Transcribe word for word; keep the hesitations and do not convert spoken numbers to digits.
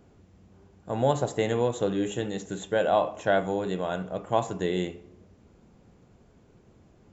a more sustainable solution is to spread out travel demand across the day